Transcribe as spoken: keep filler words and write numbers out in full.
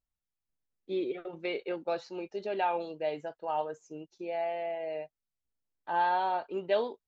E eu, ve, eu gosto muito de olhar um dez atual, assim, que é a Indel,